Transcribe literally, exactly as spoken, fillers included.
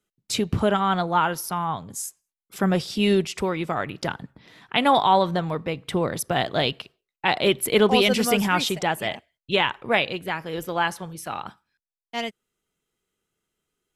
to put on a lot of songs from a huge tour you've already done? I know all of them were big tours, but like it's it'll be also interesting how recent, she does it. Yeah. yeah, right, exactly. It was the last one we saw. And it